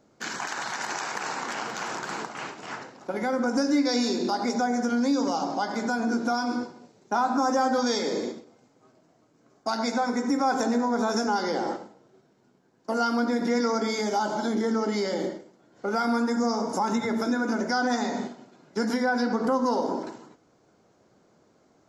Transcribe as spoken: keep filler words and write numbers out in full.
सरकार बदल दी गई, पाकिस्तान की तरह नहीं होगा। पाकिस्तान हिंदुस्तान साथ में आजाद हो गए। पाकिस्तान कितनी बार सैनिकों का शासन आ गया, प्रधानमंत्री को जेल हो रही है, राष्ट्रपति को जेल हो रही है, प्रधानमंत्री को फांसी के फंदे में लटका रहे हैं, जुल्फिकार अली भुट्टो को।